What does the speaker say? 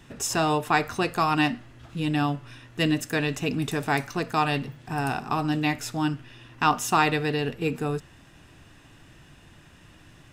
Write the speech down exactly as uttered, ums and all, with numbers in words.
So if I click on it, you know, then it's going to take me to, if I click on it uh, on the next one, outside of it, it, it goes.